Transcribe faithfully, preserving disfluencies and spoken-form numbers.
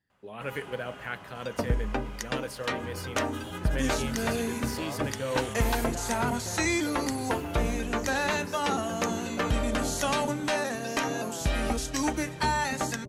A lot of it without Pat Connaughton and Giannis already missing as many games as he did the season ago. Every time I see you, I get a bad vibe. Thinking of someone else, see your stupid ass.